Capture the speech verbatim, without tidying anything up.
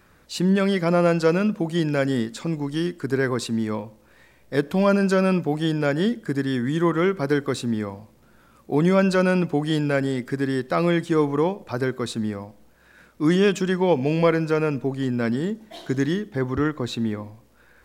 심령이 가난한 자는 복이 있나니 천국이 그들의 것이며 애통하는 자는 복이 있나니 그들이 위로를 받을 것이며 온유한 자는 복이 있나니 그들이 땅을 기업으로 받을 것이며 의에 줄이고 목마른 자는 복이 있나니 그들이 배부를 것이며